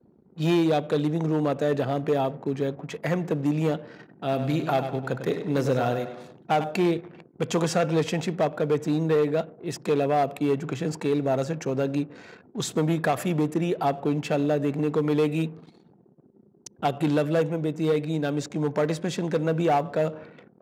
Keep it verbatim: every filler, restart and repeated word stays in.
ये आपका living room आता है जहाँ पे आपको जो है कुछ अहम तब्दीलियाँ भी आपको करते नज़र आ रहे हैं। आपके बच्चों के साथ रिलेशनशिप आपका बेहतरीन रहेगा। इसके अलावा आपकी एजुकेशन स्केल बारह से चौदह की उसमें भी काफ़ी बेहतरी आपको इंशाल्लाह देखने को मिलेगी। आपकी लव लाइफ में बेहतरी आएगी। इनामी स्कीमों पार्टिसिपेशन करना भी आपका